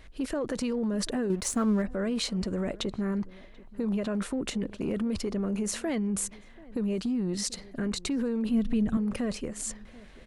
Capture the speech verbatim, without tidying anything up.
He felt that he almost owed some reparation to the wretched man, whom he had unfortunately admitted among his friends, whom he had used, and to whom he had been uncourteous.